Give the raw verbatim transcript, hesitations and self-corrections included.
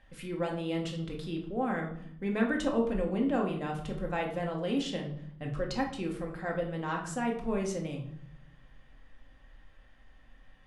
If you run the engine to keep warm, remember to open a window enough to provide ventilation and protect you from carbon monoxide poisoning.